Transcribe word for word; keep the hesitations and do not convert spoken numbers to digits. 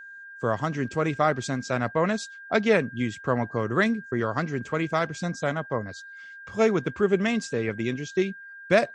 for one hundred twenty-five percent sign-up bonus. Again, use promo code RING for your one hundred twenty-five percent sign-up bonus. Play with the proven mainstay of the industry, Bet